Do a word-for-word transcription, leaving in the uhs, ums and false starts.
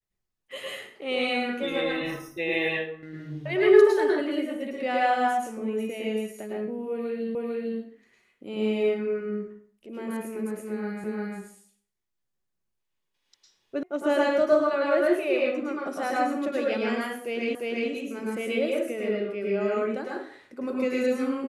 Em, ¿qué más? Este, A mí mm, me gustan las pelis así tripeadas, como dices, tan cool, cool. Em, ¿qué más, qué más, qué más, qué más? Pues, o sea, de todo, la verdad es que última, o sea, hace mucho veía más pelis, pelis, más series que de lo que veo ahorita. Como que desde un